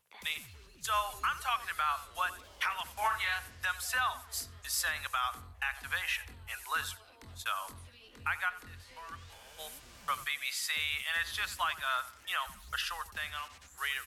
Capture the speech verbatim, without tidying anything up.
So I'm talking about what California themselves is saying about activation in Blizzard. So I got this article from B B C, and it's just like a, you know, a short thing. I'll read it